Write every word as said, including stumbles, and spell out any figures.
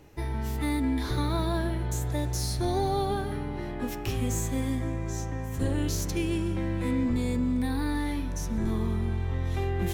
And hearts that soar of kisses, thirsty and midnight.